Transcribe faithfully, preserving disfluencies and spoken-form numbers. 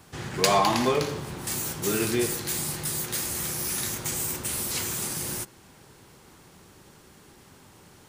Rumble, a little bit.